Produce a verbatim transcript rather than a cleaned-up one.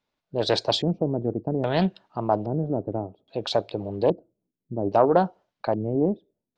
Les estacions són majoritàriament amb andanes laterals, excepte Mundet, Valldaura, Canyelles.